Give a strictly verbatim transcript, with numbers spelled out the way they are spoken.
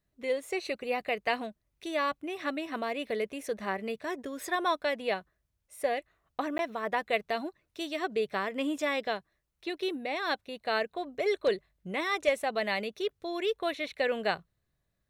दिल से शुक्रिया करता हूँ कि आपने हमें हमारी गलती सुधारने का दूसरा मौका दिया, सर और मैं वादा करता हूँ कि यह बेकार नहीं जाएगा, क्योंकि मैं आपकी कार को बिलकुल नया जैसा बनाने की पूरी कोशिश करूँगा।